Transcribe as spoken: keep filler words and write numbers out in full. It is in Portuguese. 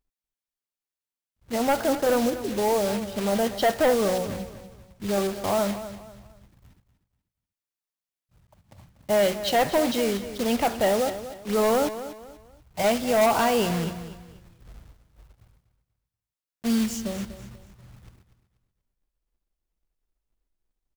Tem uma cantora muito boa chamada Chappell Roan. Já ouviu falar? É Chapel de que nem capela, Roan, R O A N. Isso.